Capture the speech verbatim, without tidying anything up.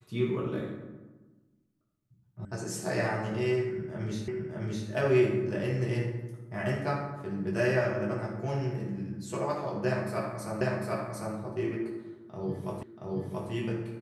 كتير ولا ايه؟ حاسسها يعني إيه، مش مش قوي، لأن إيه، يعني أنت في البداية غالبا هتكون الصورة واضحة قدامك، صح؟ مثلا قدامك صح مثلا خطيبك أو خطيب أو خطيبك